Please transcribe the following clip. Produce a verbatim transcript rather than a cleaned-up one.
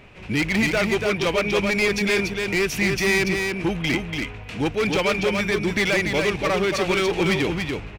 নিগৃহীতার গোপন জবানবন্দি নিয়েছিলেন এসিজেএম হুগলি। গোপন জবানবন্দিতে দুটি লাইন বদল করা হয়েছে বলেও অভিযোগ।